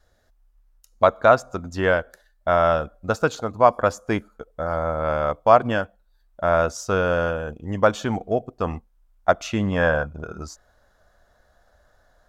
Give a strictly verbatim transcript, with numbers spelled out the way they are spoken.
подкаст, где э, достаточно два простых э, парня э, с небольшим опытом общения с